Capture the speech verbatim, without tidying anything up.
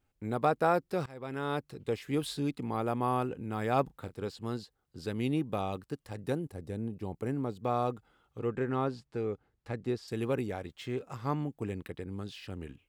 نباتات تہٕ حیوانات دۄشوٕیو سۭتۍ مالا مال نایاب خطرس منٛز زمینی باغ تہٕ تھدٮ۪ن تھدٮ۪ن جھونپڑن منٛز باغ، روڈینڈرانز تہٕ تھدِ سلور یارِ چھِ اہم کُلٮ۪ن کَٹٮ۪ن منٛز شٲمِل۔